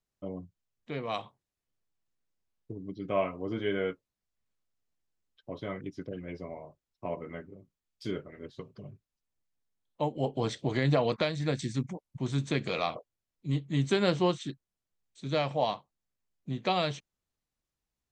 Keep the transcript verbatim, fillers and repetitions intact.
嗯，对吧？我不知道欸，我是觉得好像一直都没什么好的那个制衡的手段。哦，我我我跟你讲，我担心的其实不不是这个啦。你你真的说实实在话，你当然